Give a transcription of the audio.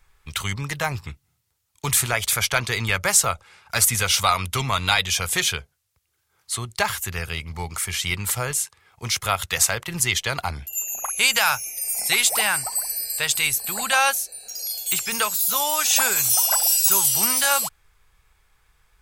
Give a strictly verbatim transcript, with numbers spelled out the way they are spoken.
einen trüben Gedanken. Und vielleicht verstand er ihn ja besser als dieser Schwarm dummer, neidischer Fische. So dachte der Regenbogenfisch jedenfalls und sprach deshalb den Seestern an. Hey da, Seestern, verstehst du das? Ich bin doch so schön, so wunderbar.